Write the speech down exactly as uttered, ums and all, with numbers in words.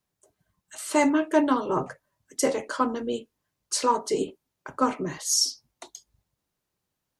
Y thema ganolog ydy'r economi, tlodi a gormes.